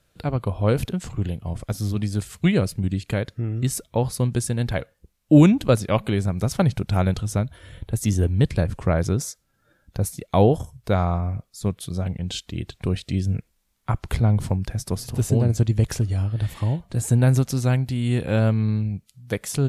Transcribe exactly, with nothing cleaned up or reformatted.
aber gehäuft im Frühling auf. Also so diese Frühjahrsmüdigkeit mhm. ist auch so ein bisschen ein Teil. Und, was ich auch gelesen habe, das fand ich total interessant, dass diese Midlife-Crisis, dass die auch da sozusagen entsteht durch diesen Abklang vom Testosteron. Das sind dann so die Wechseljahre der Frau? Das sind dann sozusagen die ähm, Wechsel,